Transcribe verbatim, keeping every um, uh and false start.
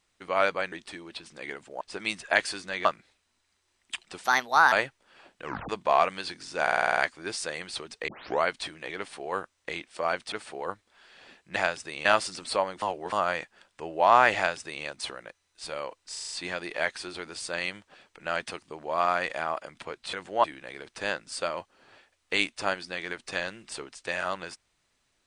divided by two, which is negative one. So that means x is negative one. To find y, now the bottom is exactly the same, so it's eight five two negative four, eight five two four. And it has the, now since I'm solving for y, the y has the answer in it. So see how the x's are the same, but now I took the y out and put two of one to negative ten. So eight times negative ten, so it's down as